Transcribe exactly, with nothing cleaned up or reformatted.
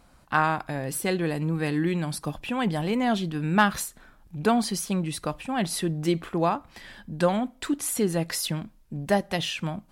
à euh, celle de la nouvelle lune en Scorpion, eh bien l'énergie de Mars dans ce signe du Scorpion, elle se déploie dans toutes ses actions d'attachement